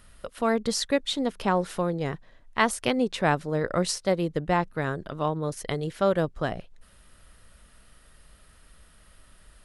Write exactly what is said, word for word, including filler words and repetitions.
For a description of California, ask any traveler or study the background of almost any photoplay.